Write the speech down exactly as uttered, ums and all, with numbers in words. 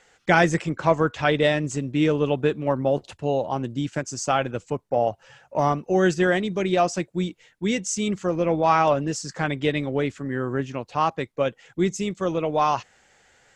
guys that can cover tight ends and be a little bit more multiple on the defensive side of the football? Um, or is there anybody else? Like we, we had seen for a little while, and this is kind of getting away from your original topic, but we had seen for a little while